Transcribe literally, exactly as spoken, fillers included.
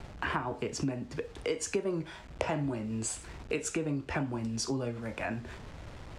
how it's meant to be. It's giving Penguins. It's giving Penguins all over again.